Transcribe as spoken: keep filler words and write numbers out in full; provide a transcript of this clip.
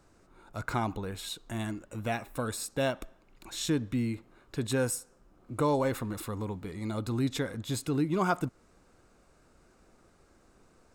accomplish. And that first step should be to just go away from it for a little bit, you know, delete your, just delete. You don't have to